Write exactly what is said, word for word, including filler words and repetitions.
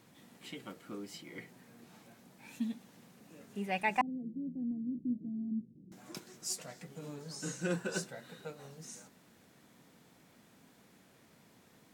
Should have a pose here. He's like, I got to do for my YouTube fans. Strike a pose. Strike a pose.